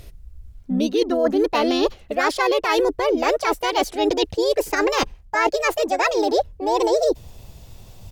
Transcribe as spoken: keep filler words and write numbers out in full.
मिगी दो दिन पैह्लें रश आह्ले टाइम उप्पर लंच आस्तै रैस्टोरैंट दे ठीक सामनै पार्किंग आस्तै जगह मिलने दी मेद नेईं ही।